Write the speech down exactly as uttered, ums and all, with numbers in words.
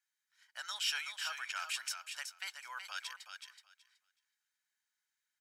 and they'll show you coverage options that fit your budget.